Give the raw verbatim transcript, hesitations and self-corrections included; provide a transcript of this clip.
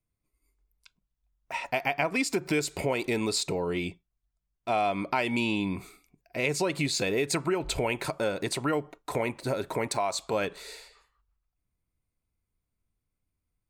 at least at this point in the story, um, I mean, it's like you said, it's a real coin, uh, it's a real coin uh, coin toss, but